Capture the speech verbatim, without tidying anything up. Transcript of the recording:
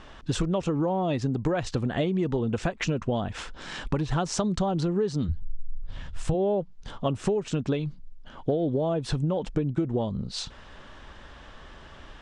This would not arise in the breast of an amiable and affectionate wife, but it has sometimes arisen. For, unfortunately, all wives have not been good ones.